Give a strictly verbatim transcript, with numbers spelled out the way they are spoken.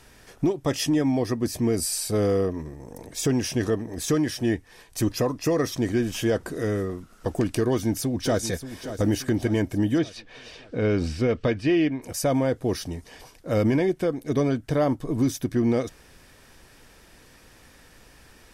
Ну, пачнем, можа быць, мы з э, сённяшняга, сённяшняй ці ўчорашняй, гледзячы, як э, паколькі розніца ў часе паміж кантынентамі ёсць, э, з падзеі самай апошняй. Э, менавіта Дональд Трамп выступіў на